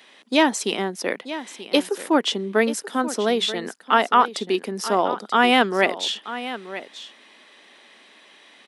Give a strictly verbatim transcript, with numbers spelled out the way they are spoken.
Yes, he answered. Yes, he answered. If a fortune brings consolation, brings consolation, I ought to be consoled. I, I am rich. I am rich.